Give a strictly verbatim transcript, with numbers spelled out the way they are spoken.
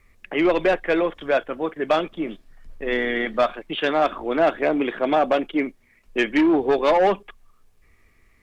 היו הרבה הקלות והטבות לבנקים בחצי שנה האחרונה, אחרי המלחמה הבנקים הביאו הוראות